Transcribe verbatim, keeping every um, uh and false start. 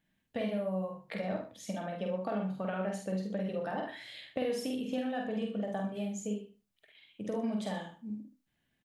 pero creo, si no me equivoco, a lo mejor ahora estoy súper equivocada, pero sí, hicieron la película también, sí, y tuvo mucha,